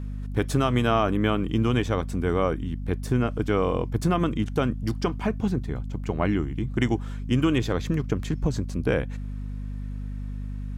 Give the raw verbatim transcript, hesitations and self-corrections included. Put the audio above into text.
베트남이나 아니면 인도네시아 같은 데가 이 베트남 저 베트남은 일단 육 점 팔 퍼센트예요. 접종 완료율이. 그리고 인도네시아가 십육 점 칠 퍼센트인데